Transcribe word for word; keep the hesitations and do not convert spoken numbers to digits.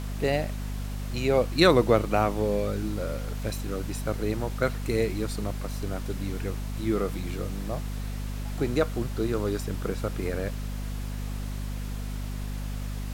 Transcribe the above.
Beh, io, io lo guardavo il Festival di Sanremo perché io sono appassionato di Euro- Eurovision, no? Quindi appunto io voglio sempre sapere